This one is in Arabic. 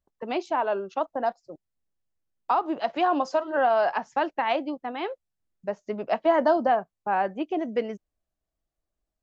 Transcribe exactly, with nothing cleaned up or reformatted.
ماشي على الشط نفسه. اه بيبقى فيها مسار اسفلت عادي وتمام، بس بيبقى فيها ده وده، فدي كانت بالنسبه